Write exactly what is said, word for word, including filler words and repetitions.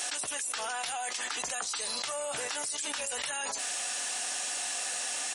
Twist my heart, you touch and go. They don't switch me cause I touch.